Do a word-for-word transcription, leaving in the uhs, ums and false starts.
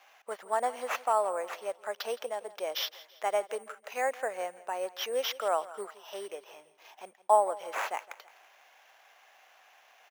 With one of his followers he had partaken of a dish that had been prepared for him by a Jewish girl who hated him and all of his sect.